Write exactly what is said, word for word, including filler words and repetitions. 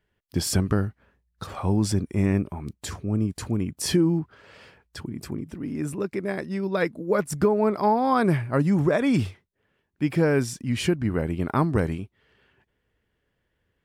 December closing in on twenty twenty-two. twenty twenty-three is looking at you like, what's going on? Are you ready? Because you should be ready, and I'm ready.